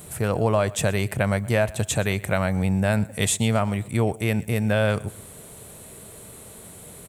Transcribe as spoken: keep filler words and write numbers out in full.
féle olajcserékre, meg gyertyacserékre, meg minden, és nyilván mondjuk jó, én, én